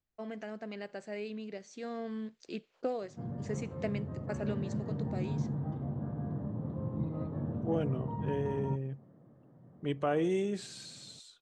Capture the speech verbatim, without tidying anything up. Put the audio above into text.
aumentando también la tasa de inmigración y todo eso. No sé si también te pasa lo mismo con tu país. Mm, Bueno, eh, mi país.